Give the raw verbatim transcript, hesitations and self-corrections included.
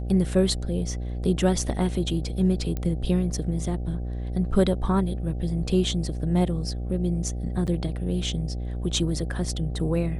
In the first place, they dressed the effigy to imitate the appearance of Mazeppa, and put upon it representations of the medals, ribbons, and other decorations which he was accustomed to wear.